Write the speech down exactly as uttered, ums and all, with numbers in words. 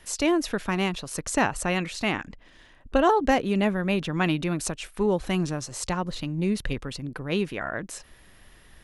stands for financial success, I understand. But I'll bet you never made your money doing such fool things as establishing newspapers in graveyards.